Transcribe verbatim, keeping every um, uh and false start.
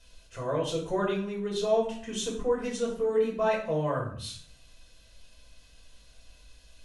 Charles accordingly resolved to support his authority by arms.